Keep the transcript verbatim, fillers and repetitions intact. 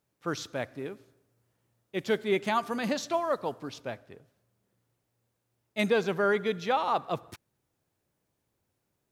perspective. It took the account from a historical perspective and does a very good job of